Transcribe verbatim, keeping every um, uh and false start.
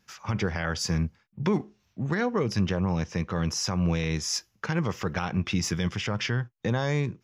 Hunter Harrison. But railroads in general, I think, are in some ways kind of a forgotten piece of infrastructure. And I